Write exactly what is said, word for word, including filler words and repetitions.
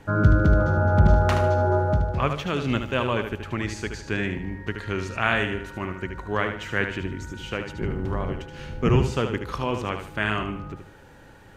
I've chosen Othello for twenty sixteen because A, it's one of the great tragedies that Shakespeare wrote, but also because I've found the